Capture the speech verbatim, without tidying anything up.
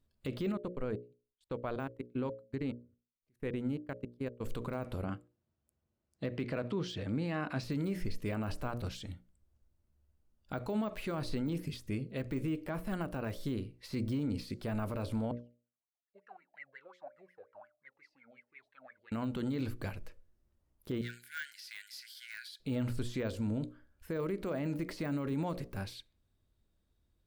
Εκείνο το πρωί, στο παλάτι Loch Green, τη θερινή κατοικία του αυτοκράτορα, επικρατούσε μία ασυνήθιστη αναστάτωση. Ακόμα πιο ασυνήθιστη επειδή κάθε αναταραχή, συγκίνηση και αναβρασμός ήταν εντελώς αντίθετο με τις συνήθειες των ευγενών του Νίλφγκαρντ και η εμφάνιση ανησυχίας ή ενθουσιασμού θεωρεί το ένδειξη ανοριμότητας.